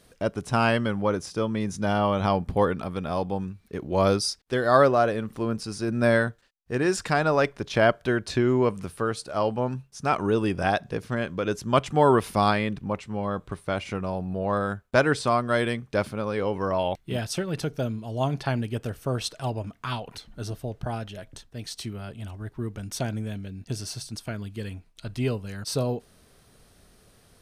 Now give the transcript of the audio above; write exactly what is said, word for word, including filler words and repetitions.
at the time and what it still means now and how important of an album it was. There are a lot of influences in there. It is kind of like the chapter two of the first album. It's not really that different, but it's much more refined, much more professional, more better songwriting, definitely overall. Yeah, it certainly took them a long time to get their first album out as a full project, thanks to uh, you know Rick Rubin signing them and his assistants finally getting a deal there. So